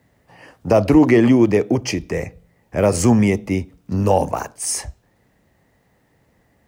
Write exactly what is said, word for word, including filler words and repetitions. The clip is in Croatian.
da druge ljude učite razumjeti novac.